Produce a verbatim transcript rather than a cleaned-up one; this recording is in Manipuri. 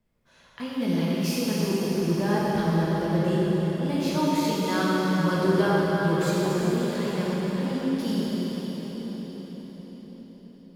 ꯑꯩꯅ ꯂꯥꯏꯔꯤꯛꯁꯤꯡ ꯑꯗꯨ ꯎꯄꯨꯗ ꯊꯝꯂꯝꯂꯕꯗꯤ ꯂꯩꯁꯧꯁꯤꯡꯅ ꯃꯗꯨꯗ ꯌꯧꯁꯤꯜꯂꯛꯀꯅꯤ ꯍꯥꯏꯅ ꯑꯩ ꯀꯤ꯫